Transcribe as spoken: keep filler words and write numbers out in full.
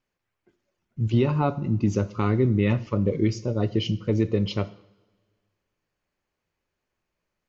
Wir haben in dieser Frage mehr von der österreichischen Präsidentschaft.